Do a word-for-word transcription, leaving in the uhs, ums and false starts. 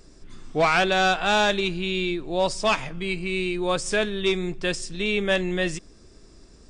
وعلى آله وصحبه وسلم تسليما مزيدا.